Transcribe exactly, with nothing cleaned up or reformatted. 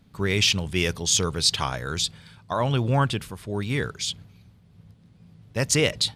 recreational vehicle service tires are only warranted for four years. That's it.